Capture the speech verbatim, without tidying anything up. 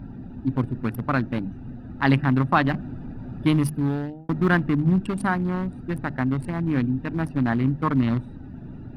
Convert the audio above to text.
y por supuesto para el tenis. Alejandro Falla, quien estuvo durante muchos años destacándose a nivel internacional en torneos